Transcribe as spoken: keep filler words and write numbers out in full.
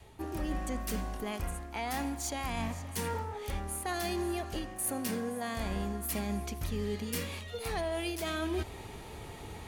We did the flex and chat. Sign your it's on the line. Santa cutie, hurry down.